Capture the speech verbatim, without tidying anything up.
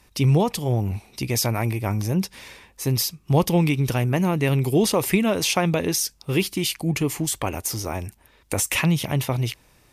Die Morddrohungen, die gestern eingegangen sind, sind Morddrohungen gegen drei Männer, deren großer Fehler es scheinbar ist, richtig gute Fußballer zu sein. Das kann ich einfach nicht.